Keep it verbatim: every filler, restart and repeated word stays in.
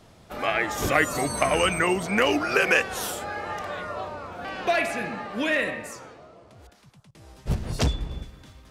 My psycho power knows no limits! Bison wins!